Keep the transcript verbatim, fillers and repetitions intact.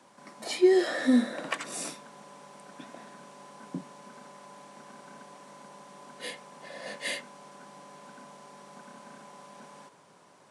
Phew.